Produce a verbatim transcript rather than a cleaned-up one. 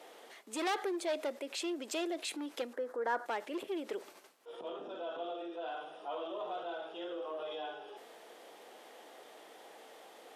ಜಿಲ್ಲಾ ಪಂಚಾಯತ್ ಅಧ್ಯಕ್ಷೆ ವಿಜಯಲಕ್ಷ್ಮಿ ಕೆಂಪೇಗೌಡ ಪಾಟೀಲ್ ಹೇಳಿದರು.